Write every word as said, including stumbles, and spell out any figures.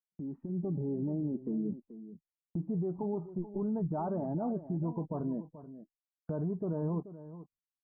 Tuition तो भेजना ही नहीं चाहिए, क्योंकि देखो वो स्कूल में जा रहे हैं ना, वो चीजों को पढ़ने कर ही तो रहे हो।